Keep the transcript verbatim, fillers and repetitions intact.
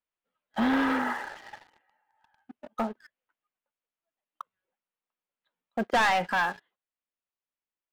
ก็เข้าใจค่ะ